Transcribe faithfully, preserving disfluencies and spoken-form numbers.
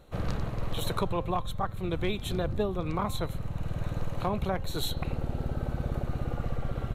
just a couple of blocks back from the beach, and they're building massive complexes.